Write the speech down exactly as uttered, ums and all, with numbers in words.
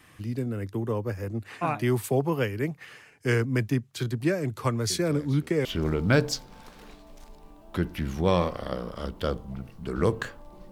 lige den anekdote op af hatten. Nej. Det er jo forberedt, ikke? Øh, men det, så det bliver en konverserende udgave. Sur le maître, que tu vois à, à ta de loc,